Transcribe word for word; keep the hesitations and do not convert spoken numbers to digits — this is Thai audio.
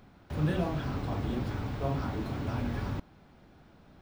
คุณได้ลองหาก่อนหรือยังครับลองหาดูก่อนได้นะครับ